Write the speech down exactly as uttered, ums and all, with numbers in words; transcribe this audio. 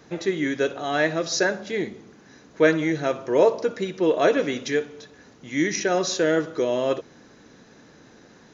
to you that I have sent you. When you have brought the people out of Egypt, you shall serve God